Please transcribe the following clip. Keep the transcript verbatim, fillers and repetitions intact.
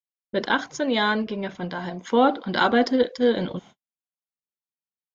Mit achtzehn Jahren ging er von daheim fort und arbeitete in